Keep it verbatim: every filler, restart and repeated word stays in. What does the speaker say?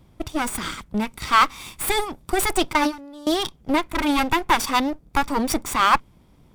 วิทยาศาสตร์นะคะซึ่งพฤศจิกายนนี้นักเรียนตั้งแต่ชั้นประถมศึกษา